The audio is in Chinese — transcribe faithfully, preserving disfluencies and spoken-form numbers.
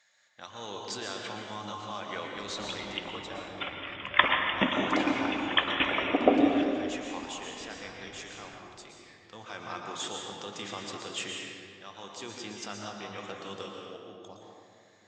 然后自然风光的话，有优胜美地国家公园，然后台海湖那边冬天还可以去滑雪，夏天可以去看湖景，都还蛮不错，很多地方值得去。然后旧金山那边有很多的博物馆，